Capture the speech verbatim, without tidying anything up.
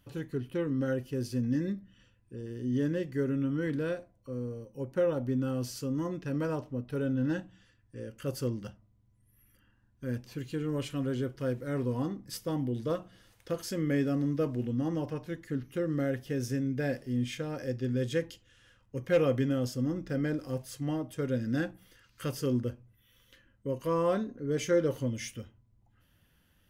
Kültür Merkezi'nin e, yeni görünümüyle e, opera binasının temel atma törenine e, katıldı. Evet, Türkiye Cumhurbaşkanı Recep Tayyip Erdoğan İstanbul'da Taksim Meydanı'nda bulunan Atatürk Kültür Merkezi'nde inşa edilecek opera binasının temel atma törenine katıldı. Ve kal ve şöyle konuştu.